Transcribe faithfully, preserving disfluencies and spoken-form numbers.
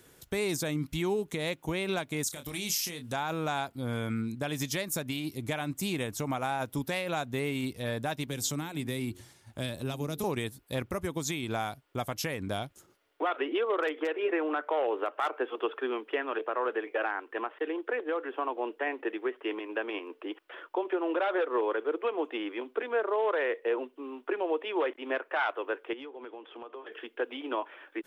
spesa in più, che è quella che scaturisce dalla, ehm, dall'esigenza di garantire insomma la tutela dei eh, dati personali dei eh, lavoratori. È proprio così la, la faccenda? Guardi, io vorrei chiarire una cosa, a parte sottoscrivo in pieno le parole del Garante, ma se le imprese oggi sono contente di questi emendamenti, compiono un grave errore per due motivi. Un primo errore, eh, un, un primo motivo è di mercato, perché io come consumatore cittadino